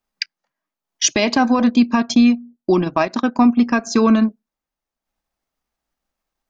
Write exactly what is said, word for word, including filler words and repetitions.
Später wurde die Partie ohne weitere Komplikationen